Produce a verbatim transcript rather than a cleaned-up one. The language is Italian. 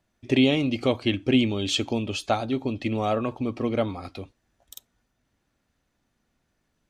Tria indicò che il primo e il secondo stadio continuarono come programmato.